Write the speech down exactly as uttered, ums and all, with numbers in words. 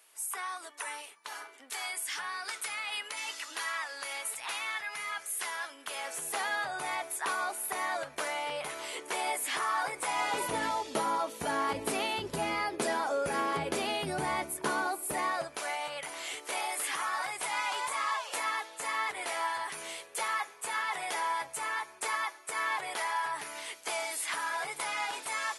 Celebrate this holiday, make my list and wrap some gifts. So let's all celebrate this holiday. Snowball fighting, candle lighting, let's all celebrate this holiday. Da da da da da da da da da da da da da. This holiday, da